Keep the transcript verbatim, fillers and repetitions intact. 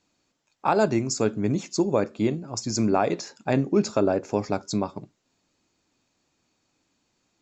Allerdings sollten wir nicht so weit gehen, aus diesem Light einen Ultra-Light-Vorschlag zu machen.